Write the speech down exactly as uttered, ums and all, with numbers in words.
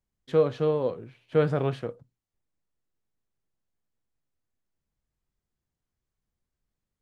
Yo, yo, yo desarrollo.